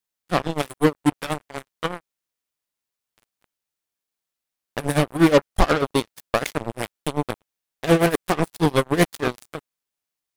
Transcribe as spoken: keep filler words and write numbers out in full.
telling us what we've done on earth, and that we are part of the expression of that kingdom. And when it comes to the riches,